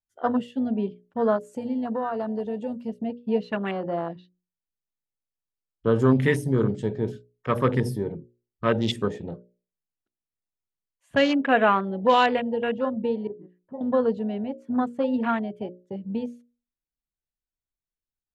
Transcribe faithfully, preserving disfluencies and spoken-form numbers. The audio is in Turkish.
Ama şunu bil, Polat, seninle bu alemde racon kesmek yaşamaya değer. Racon kesmiyorum Çakır. Kafa kesiyorum. Hadi iş başına. Sayın Karahanlı, bu alemde racon bellidir. Tombalacı Mehmet masaya ihanet etti. Biz